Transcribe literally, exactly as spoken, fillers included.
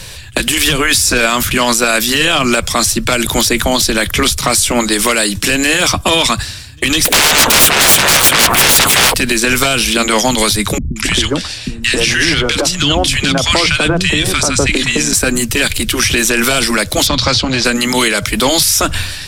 du virus influenza aviaire. La principale conséquence est la claustration des volailles plein air. Or, une expérimentation des élevages vient de rendre ses conclusions. Elle juge pertinente une approche adaptée face à ces crises sanitaires qui touchent les élevages où la concentration des animaux est la plus dense.